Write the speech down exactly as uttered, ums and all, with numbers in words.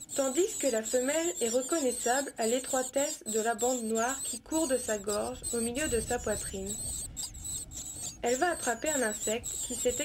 tandis que la femelle est reconnaissable à l'étroitesse de la bande noire qui court de sa gorge au milieu de sa poitrine. Elle va attraper un insecte qui s'est